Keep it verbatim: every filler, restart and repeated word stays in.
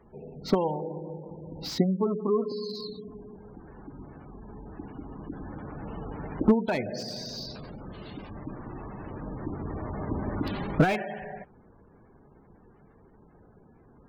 So, simple fruits, two types, right?